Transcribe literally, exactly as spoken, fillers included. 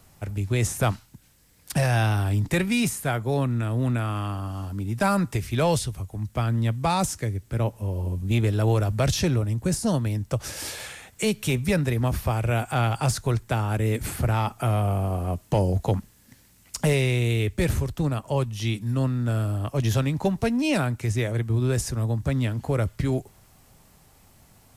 darvi questa eh, intervista con una militante, filosofa, compagna basca che però oh, vive e lavora a Barcellona in questo momento e che vi andremo a far uh, ascoltare fra uh, poco. E per fortuna oggi non uh, oggi sono in compagnia, anche se avrebbe potuto essere una compagnia ancora più